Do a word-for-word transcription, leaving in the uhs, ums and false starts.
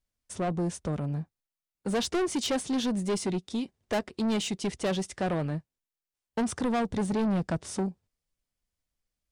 Слабые стороны. За что он сейчас лежит здесь у реки, так и не ощутив тяжесть короны? Он скрывал презрение к отцу.